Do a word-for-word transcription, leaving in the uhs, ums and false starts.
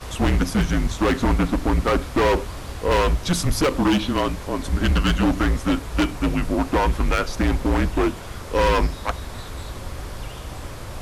swing decision, strike zone discipline type stuff. Um, just some separation on, on some individual things that, that, that we've worked on from that standpoint. But um,